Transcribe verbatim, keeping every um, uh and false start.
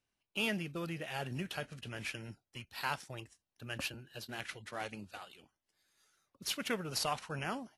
and the ability to add a new type of dimension, the path length dimension, as an actual driving value. Let's switch over to the software now